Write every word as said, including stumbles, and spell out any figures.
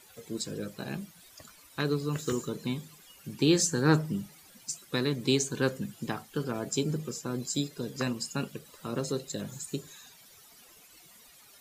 पूछा जाता है। आइए दोस्तों हम शुरू करते हैं। देश रत्न, पहले देश रत्न डॉक्टर राजेंद्र प्रसाद जी का जन्म सन अठारह सौ चौरासी